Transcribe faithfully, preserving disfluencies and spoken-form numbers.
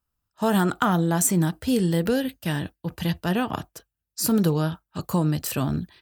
har han alla sina pillerburkar och preparat som då har kommit från